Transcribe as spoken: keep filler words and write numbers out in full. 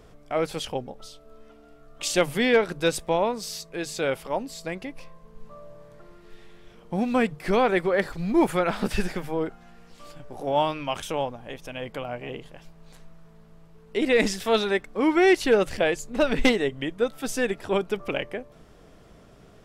Oud van schommels. Xavier Despens is uh, Frans, denk ik. Oh my god, ik word echt moe van al dit gevoel. Juan Marzone heeft een hekel aan regen. Iedereen zit vast en ik, hoe weet je dat, Gijs? Dat weet ik niet, dat verzin ik gewoon ter plekke.